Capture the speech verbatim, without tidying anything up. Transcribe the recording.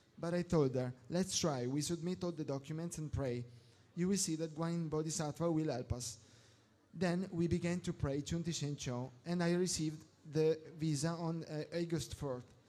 But I told her, let's try. We submit all the documents and pray. You will see that Guanyin Bodhisattva will help us. Then we began to pray Chunti Shenchou, and I received the visa on uh, August fourth.